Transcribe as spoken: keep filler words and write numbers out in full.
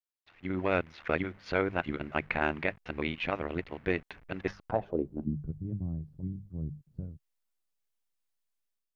Few words for you so that you and I can get to know each other a little bit, and especially that you could hear my sweet voice, so